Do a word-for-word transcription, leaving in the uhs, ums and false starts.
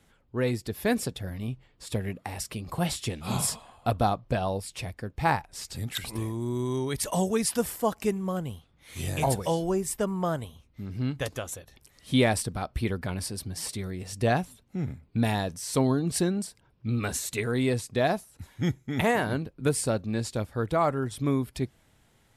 Ray's defense attorney started asking questions about Bell's checkered past. Interesting. Ooh, it's always the fucking money. Yeah. It's always, always the money mm-hmm. that does it. He asked about Peter Gunnis's mysterious death, hmm. Mads Sorensen's mysterious death, and the suddenness of her daughter's move to